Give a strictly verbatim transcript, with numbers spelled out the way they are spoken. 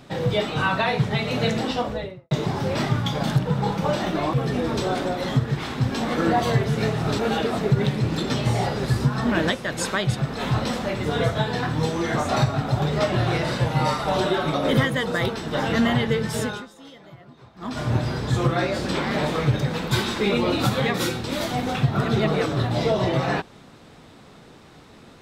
Yeah, guys, I need a push of the... Oh, I like that spice. It has that bite, and then it is citrusy at the end. Oh. Yep. Yep, yep, yep.